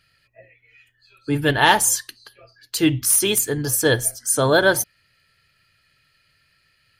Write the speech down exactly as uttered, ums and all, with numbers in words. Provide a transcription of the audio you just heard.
We've been asked to cease and desist, so let us